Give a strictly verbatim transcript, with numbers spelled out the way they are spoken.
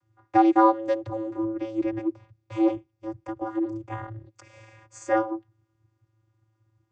다리가 없는 동물의 이름은 배였다고 합니다. So